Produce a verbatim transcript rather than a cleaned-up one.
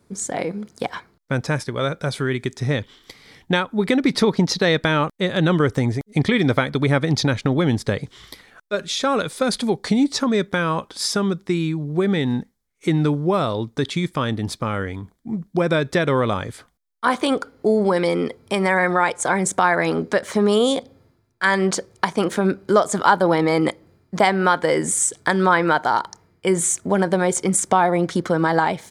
So, yeah. Fantastic. Well, that, that's really good to hear. Now, we're going to be talking today about a number of things, including the fact that we have International Women's Day. But Charlotte, first of all, can you tell me about some of the women in the world that you find inspiring, whether dead or alive? I think all women in their own rights are inspiring. But for me, and I think for lots of other women, their mothers and my mother is one of the most inspiring people in my life.